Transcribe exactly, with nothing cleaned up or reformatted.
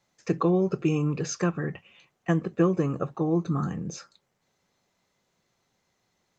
to gold being discovered and the building of gold mines.